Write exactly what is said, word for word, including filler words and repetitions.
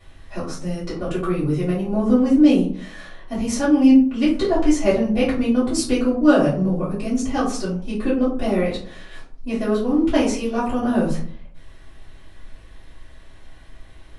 Helsnare did not agree with him any more than with me, and he suddenly lifted up his head and begged me not to speak a word more against Helston. He could not bear it. If there was one place he loved on earth,